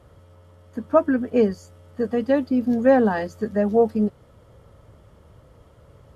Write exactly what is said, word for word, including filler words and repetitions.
The problem is that they don't even realize that they're walking